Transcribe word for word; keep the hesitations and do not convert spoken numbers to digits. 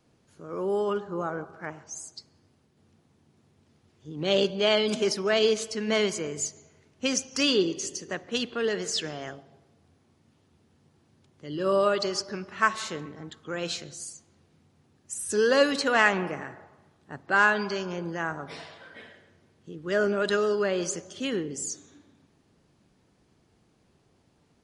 for all who are oppressed. He made known his ways to Moses, his deeds to the people of Israel. The Lord is compassionate and gracious, slow to anger, abounding in love. He will not always accuse,